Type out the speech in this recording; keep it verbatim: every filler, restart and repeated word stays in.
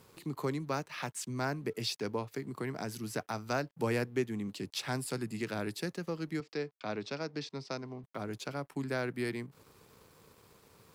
میکنیم باید حتما به اشتباه فکر میکنیم. از روز اول باید بدونیم که چند سال دیگه قراره چه اتفاقی بیفته، قراره چقدر بشناسنمون، قراره چقدر پول در بیاریم.